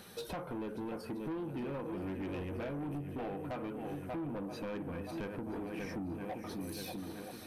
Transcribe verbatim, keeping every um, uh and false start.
Stuck a little as he pulled the open revealing a bare wooden floor covered on one side by a stack of shoe boxes.